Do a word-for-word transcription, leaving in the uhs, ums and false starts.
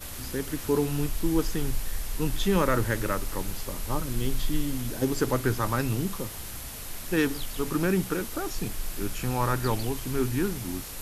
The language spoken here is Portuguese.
Sempre foram muito assim, não tinha horário regrado para almoçar. Raramente. Aí você pode pensar, mas nunca teve. Meu primeiro emprego foi assim. Eu tinha um horário de almoço de meio-dia às duas.